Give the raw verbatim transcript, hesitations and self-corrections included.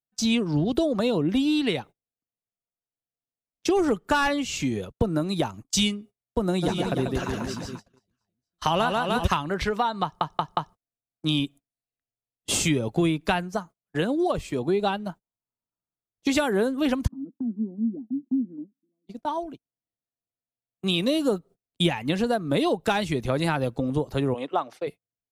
肌蠕动没有力量，就是肝血不能养筋，不能养它的弹性。好了，好了，你躺着吃饭吧，啊啊啊、你血归肝脏，人卧血归肝呢，就像人为什么躺着看书容易眼睛近视容易一个道理。你那个眼睛是在没有肝血条件下的工作，它就容易浪费。